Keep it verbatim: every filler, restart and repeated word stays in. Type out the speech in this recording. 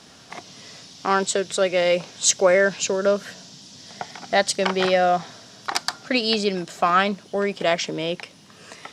on, so it's like a square, sort of. That's going to be uh, pretty easy to find, or you could actually make.